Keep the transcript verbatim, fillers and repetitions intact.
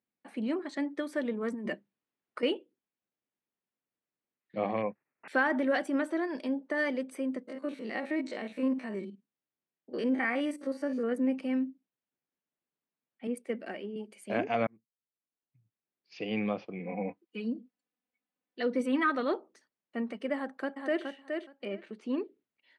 في اليوم عشان توصل للوزن ده، أوكي؟ أها. فدلوقتي مثلًا أنت let's say أنت بتاكل في الaverage ألفين كالوري، وأنت عايز توصل لوزن كام؟ عايز تبقى إيه، تسعين؟ أ أنا تسعين مثلًا آه. تسعين؟ لو تسعين عضلات فأنت كده هتكتر آآ بروتين